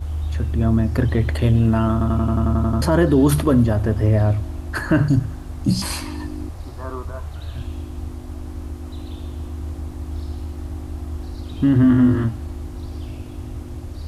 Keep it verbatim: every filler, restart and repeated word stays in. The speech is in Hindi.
छुट्टियों में क्रिकेट खेलना, सारे दोस्त बन जाते थे यार। इधर उधर। हम्म हम्म हम्म, हम्म।